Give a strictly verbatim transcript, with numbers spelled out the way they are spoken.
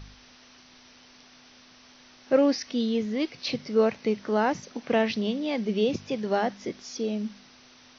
Русский язык, четвертый класс, упражнение двести двадцать семь.